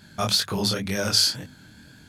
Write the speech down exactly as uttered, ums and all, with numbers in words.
obstacles, I guess.